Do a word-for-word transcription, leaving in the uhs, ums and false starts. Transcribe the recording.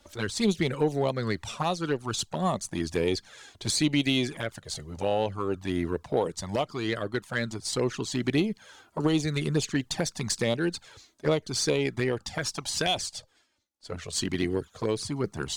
There seems to be an overwhelmingly positive response these days to C B D's efficacy. We've all heard the reports, and luckily our good friends at Social C B D are raising the industry testing standards. They like to say they are test obsessed. Social C B D worked closely with their